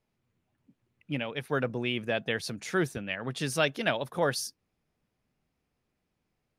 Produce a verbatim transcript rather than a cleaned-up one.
you know, if we're to believe that there's some truth in there, which is like, you know, of course,